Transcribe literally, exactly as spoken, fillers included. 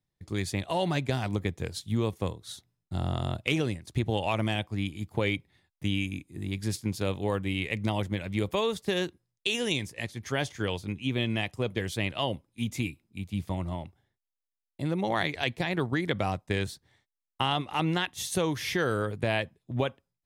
saying, oh my God, look at this, U F Os, uh, aliens. People automatically equate the the existence of or the acknowledgement of U F Os to aliens, extraterrestrials. And even in that clip, they're saying, oh, E T, E T phone home. And the more I, I kind of read about this, um, I'm not so sure that what